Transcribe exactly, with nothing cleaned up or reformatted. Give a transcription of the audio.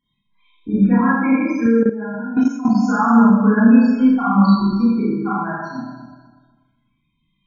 Il caractérise le lien indispensable entre l'industrie pharmaceutique et le pharmacien.